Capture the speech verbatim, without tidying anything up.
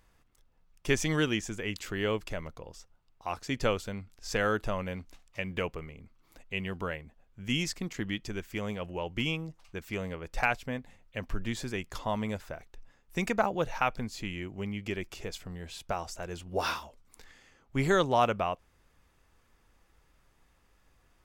Kissing releases a trio of chemicals, oxytocin, serotonin, and dopamine, in your brain. These contribute to the feeling of well-being, the feeling of attachment, and produces a calming effect. Think about what happens to you when you get a kiss from your spouse that is wow. We hear a lot about